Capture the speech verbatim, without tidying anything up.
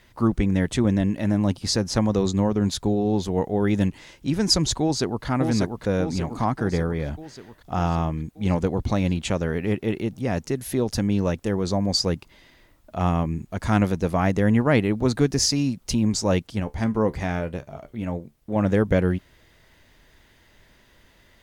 grouping there too. And then, and then, like you said, some of those northern schools, or, or even even some schools that were kind of in the, the you know Concord area, um, you know, that were playing each other. It, it, it, yeah, it did feel to me like there was almost like um, a kind of a divide there. And you're right, it was good to see teams like, you know, Pembroke had, uh, you know, one of their better